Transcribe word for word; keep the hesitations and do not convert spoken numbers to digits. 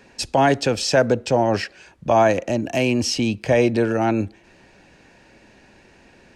in spite of sabotage by an A N C cadre-run